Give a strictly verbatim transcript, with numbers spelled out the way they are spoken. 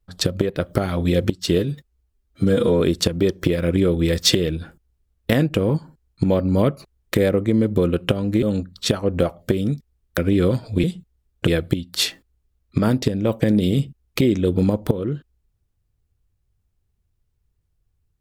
cabit apar wiye abicel me o i cabit pyera aryo wiye acel. Ento mot mot kerogi me bolo tonggi ong cako dok piny aryo wiye abic. Man tyen lokke ni ki lobo mapol